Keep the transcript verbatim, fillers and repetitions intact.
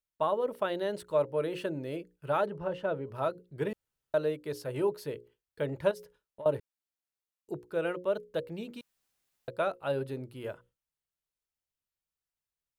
Power finance corporation ने राजभाषा विभाग, गृह मंत्रालय के सहयोग से कंठस्थ और उपकरण पर तकनीकी का आयोजन किया।